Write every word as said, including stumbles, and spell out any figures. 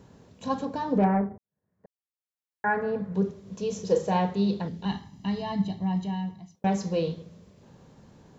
Chotokangar, Rani Buddhist Society and Ayaya Raja Expressway.